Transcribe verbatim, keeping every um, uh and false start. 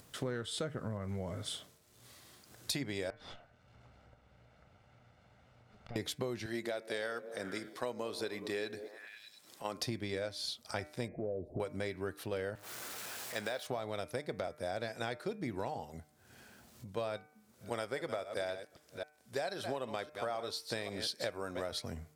Flair's second run was? T B S. The exposure he got there and the promos that he did on T B S, I think, was what made Ric Flair. And that's why when I think about that, and I could be wrong, but when I think about that, that is one of my proudest things ever in wrestling.